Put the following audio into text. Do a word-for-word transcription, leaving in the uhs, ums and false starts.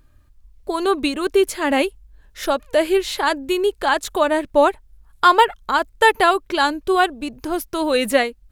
কোনও বিরতি ছাড়াই সপ্তাহের সাত দিনই কাজ করার পর আমার আত্মাটাও ক্লান্ত আর বিধ্বস্ত হয়ে যায়।